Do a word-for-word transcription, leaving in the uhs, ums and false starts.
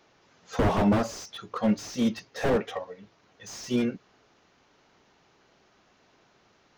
For Hamas to concede territory is seen